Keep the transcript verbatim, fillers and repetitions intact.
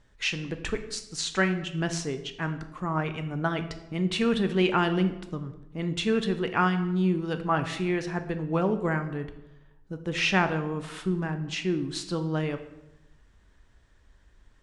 Betwixt the strange message and the cry in the night, intuitively I linked them. Intuitively I knew that my fears had been well grounded, that the shadow of Fu Manchu still lay